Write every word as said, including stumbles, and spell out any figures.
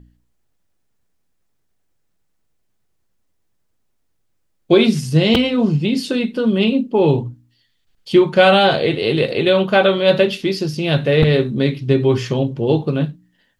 Pois é, eu vi isso aí também, pô. Que o cara, ele, ele, ele é um cara meio até difícil, assim, até meio que debochou um pouco, né?